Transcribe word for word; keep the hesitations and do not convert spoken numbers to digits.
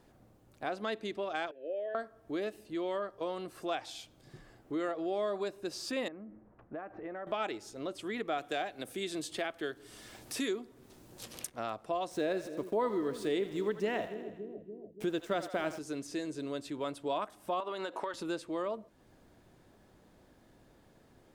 As my people, at war with your own flesh. We are at war with the sin that's in our bodies. And let's read about that in Ephesians chapter two. Uh, Paul says, before we were saved, you were dead through the trespasses and sins in which you once walked, following the course of this world,